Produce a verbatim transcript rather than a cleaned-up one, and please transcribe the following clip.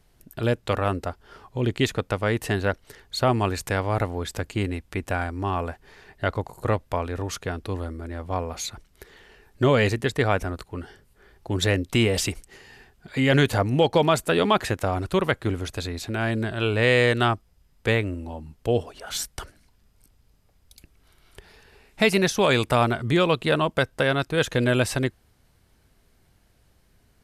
Lettoranta oli kiskottava itsensä saamallista ja varvuista kiinni pitäen maalle, ja koko kroppa oli ruskean turvemöniän vallassa. No ei se tietysti haitannut, kun, kun sen tiesi. Ja nythän mokomasta jo maksetaan, turvekylvystä siis, näin Leena Pengon Pohjasta. Hei sinne suoiltaan, biologian opettajana työskennellessäni